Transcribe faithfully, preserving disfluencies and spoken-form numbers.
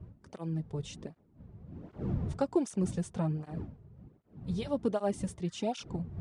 электронной почты. В каком смысле странная? Ева подала сестре чашку,